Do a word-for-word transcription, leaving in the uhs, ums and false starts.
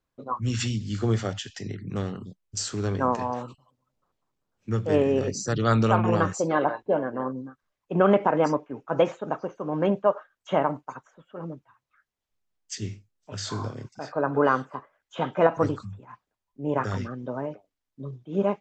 no, I figli, come faccio a tenerli? No, no, no, assolutamente. no. Va bene, dai, E sta arrivando facciamo una l'ambulanza. segnalazione non- e non ne parliamo più. Adesso, da questo momento, c'era un pazzo sulla montagna. Sì, Ecco, assolutamente sì. ecco l'ambulanza. C'è anche la Ecco, polizia. Mi dai. raccomando, eh, non dire